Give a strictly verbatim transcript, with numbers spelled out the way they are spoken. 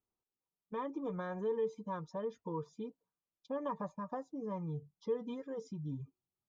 مردی به منزل رسید همسرش پرسید چرا نفس نفس میزنی؟ چرا دیر رسیدی؟